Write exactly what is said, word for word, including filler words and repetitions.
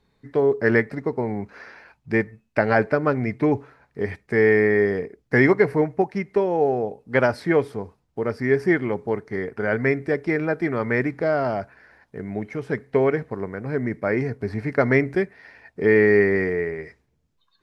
eléctrico con, de tan alta magnitud. Este, te digo que fue un poquito gracioso, por así decirlo, porque realmente aquí en Latinoamérica, en muchos sectores, por lo menos en mi país específicamente, eh,